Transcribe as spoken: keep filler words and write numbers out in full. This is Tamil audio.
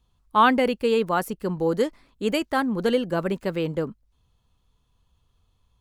ஆண்டறிக்கையை வாசிக்கும்போது இதைத்தான் முதலில் கவனிக்க வேண்டும்.